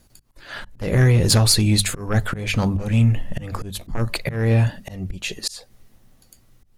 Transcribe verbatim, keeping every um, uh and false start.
The area is also used for recreational boating and includes park area and beaches.